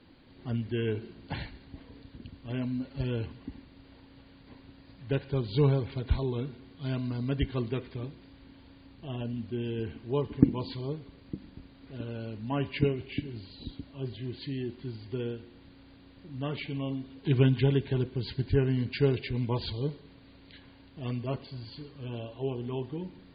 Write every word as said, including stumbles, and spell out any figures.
And uh, I am uh, Doctor Zuhair Fathallah. I am a medical doctor and uh, work in Basra. Uh, my church is, as you see, it is the National Evangelical Presbyterian Church in Basra, and that is uh, our logo.